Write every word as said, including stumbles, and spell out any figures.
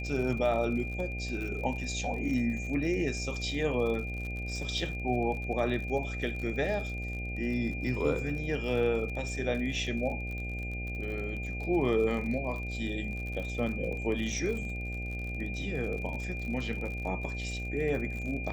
euh, bah, le pote euh, en question, il voulait sortir, euh, sortir pour, pour aller boire quelques verres et, et Ouais. revenir euh, passer la nuit chez moi. Euh, du coup, euh, moi qui est une personne religieuse, je lui ai dit, euh, bah, en fait, moi j'aimerais pas participer avec vous